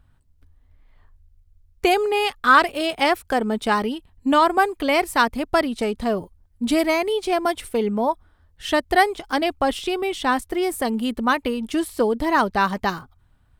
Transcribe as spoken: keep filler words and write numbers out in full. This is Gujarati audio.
તેમને આરએએફ કર્મચારી નોર્મન ક્લેર સાથે પરિચય થયો, જે રેની જેમ જ ફિલ્મો, શતરંજ અને પશ્ચિમી શાસ્ત્રીય સંગીત માટે જુસ્સો ધરાવતા હતા.